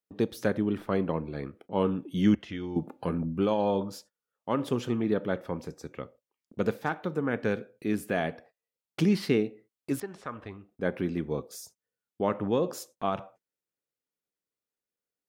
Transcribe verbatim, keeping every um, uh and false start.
tips that you will find online, on YouTube, on blogs, on social media platforms, et cetera. But the fact of the matter is that cliche isn't something that really works. What works are